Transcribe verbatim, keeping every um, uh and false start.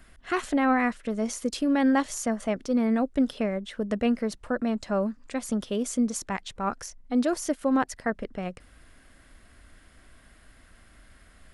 Half an hour after this, the two men left Southampton in an open carriage with the banker's portmanteau, dressing-case and dispatch-box, and Joseph Wilmot's carpet-bag.